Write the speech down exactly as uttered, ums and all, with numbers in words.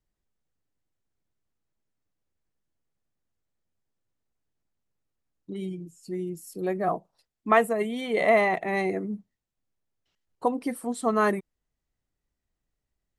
Isso, isso, legal. Mas aí, é, é, como que funcionaria?